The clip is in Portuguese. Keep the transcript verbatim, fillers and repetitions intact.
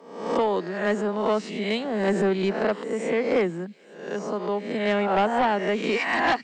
Todos, mas eu não gosto de nenhum, mas eu li pra ter certeza. Eu só dou opinião embasada aqui.